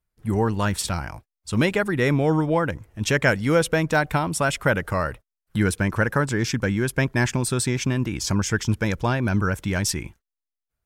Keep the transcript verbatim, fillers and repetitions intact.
your lifestyle. So make every day more rewarding and check out usbank.com slash credit card. U S Bank credit cards are issued by U S Bank National Association N D. Some restrictions may apply. Member F D I C.